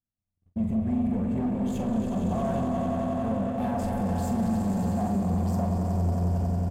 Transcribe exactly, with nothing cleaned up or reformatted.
You can read or hear your sermons online or ask for a C D in the volume of